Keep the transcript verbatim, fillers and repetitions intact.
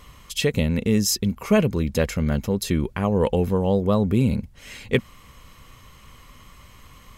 Chicken is incredibly detrimental to our overall well-being. It